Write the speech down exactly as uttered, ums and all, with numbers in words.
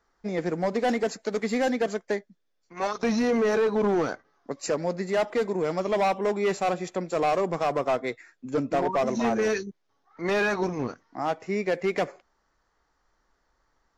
नहीं है, फिर मोदी का नहीं कर सकते तो किसी का नहीं कर सकते? मोदी जी मेरे गुरु हैं। अच्छा, मोदी जी आपके गुरु है, मतलब आप लोग ये सारा सिस्टम चला रहे हो भगा भगा के जनता को पागल मार रहे हो। मेरे गुरु है। हाँ ठीक है ठीक है।